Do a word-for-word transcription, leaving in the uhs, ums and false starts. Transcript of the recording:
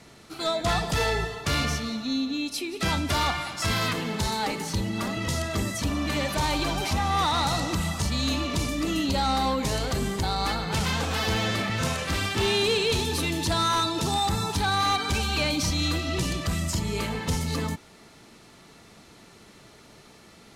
和王苦一心去创造，心爱的心爱的，请别再忧伤，请你要忍耐。因寻常通常练习，肩上。